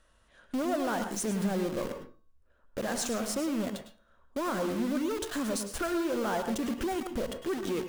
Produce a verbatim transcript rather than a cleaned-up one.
Your life is invaluable. But as to our saying it, why, you would not have us throw your life into the plague pit, would you?